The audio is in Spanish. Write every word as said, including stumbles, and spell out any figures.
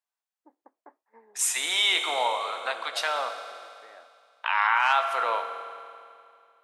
Sí, como, ¿no he escuchado? Ah, pero